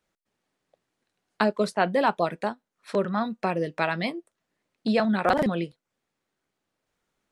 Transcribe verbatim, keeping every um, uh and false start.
Al costat de la porta, formant part del parament, hi ha una roda de molí.